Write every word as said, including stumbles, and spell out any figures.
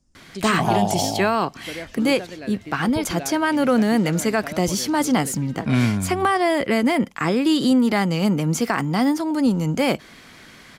다 이런 뜻이죠. 근데 이 마늘 자체만으로는 냄새가 그다지 심하진 않습니다. 음. 생마늘에는 알리인이라는 냄새가 안 나는 성분이 있는데